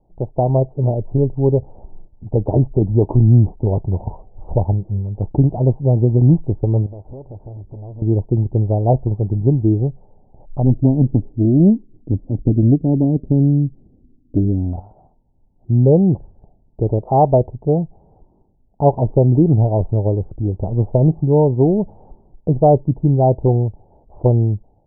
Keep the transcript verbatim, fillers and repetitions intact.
dass damals immer erzählt wurde, der Geist der Diakonie ist dort noch vorhanden. Und das klingt alles immer sehr, sehr mystisch, wenn man das hört, wahrscheinlich genauso wie das Ding mit dem Leistungs- und dem Sinnwesen. Aber ich war einfach froh, dass auch bei den Mitarbeitern der Mensch, der dort arbeitete, auch aus seinem Leben heraus eine Rolle spielte. Also es war nicht nur so, ich war jetzt die Teamleitung von